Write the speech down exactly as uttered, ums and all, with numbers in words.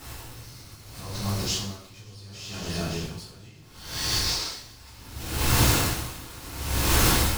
automatyczne jakieś rozjaśnienie, nie wiem o co chodzi.